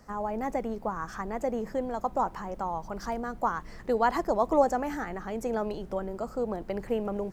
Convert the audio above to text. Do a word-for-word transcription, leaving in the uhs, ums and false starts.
เอาไว้น่าจะดีกว่าค่ะน่าจะดีขึ้นแล้วก็ปลอดภัยต่อคนไข้มากกว่าหรือว่าถ้าเกิดว่ากลัวจะไม่หายนะคะจริงๆเรามีอีกตัวหนึ่งก็คือเหมือนเป็นครีมบำรุง